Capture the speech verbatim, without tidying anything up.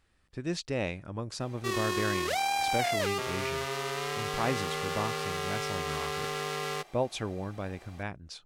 To this day, among some of the barbarians, especially in Asia, when prizes for boxing and wrestling are offered, belts are worn by the combatants.